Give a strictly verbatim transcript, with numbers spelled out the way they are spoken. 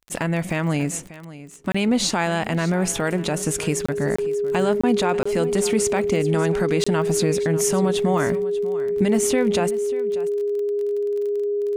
and their families. My name is Shyla, and I'm a restorative justice caseworker. I love my job but feel disrespected knowing probation officers earn so much more. Minister of Justice